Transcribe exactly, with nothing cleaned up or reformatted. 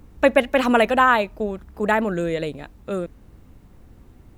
ไปไปไปทำอะไรก็ได้กูกูได้หมดเลยอะไรอย่างเงี้ยเออ